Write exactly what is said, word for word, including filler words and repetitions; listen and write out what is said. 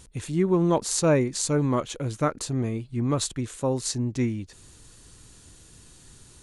If you will not say so much as that to me, you must be false indeed.